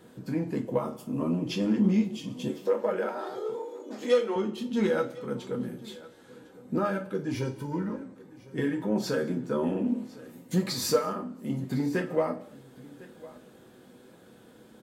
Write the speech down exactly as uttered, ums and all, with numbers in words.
trinta e quatro, nós não tinha limite, tinha que trabalhar dia e noite direto praticamente. Na época de Getúlio, ele consegue então fixar em trinta e quatro